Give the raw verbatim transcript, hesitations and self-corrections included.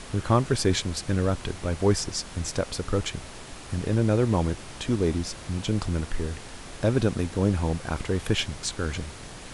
The conversation was interrupted by voices and steps approaching, and in another moment two ladies and a gentleman appeared, evidently going home after a fishing excursion.